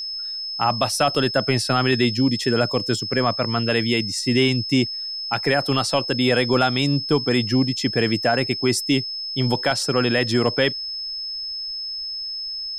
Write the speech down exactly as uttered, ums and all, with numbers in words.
ha abbassato l'età pensionabile dei giudici della Corte Suprema per mandare via i dissidenti, ha creato una sorta di regolamento per i giudici per evitare che questi invocassero le leggi europee.